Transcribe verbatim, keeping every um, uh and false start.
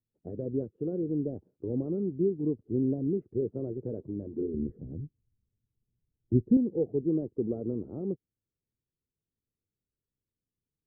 Edebiyatçılar evinde romanın bir grup dinlenmiş personajı tarafından dövülmüşəm. Bütün okucu mektuplarının hamısı